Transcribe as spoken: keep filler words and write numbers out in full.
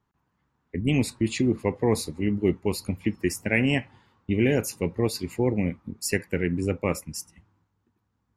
Одним из ключевых вопросов в любой постконфликтной стране является вопрос реформы сектора безопасности.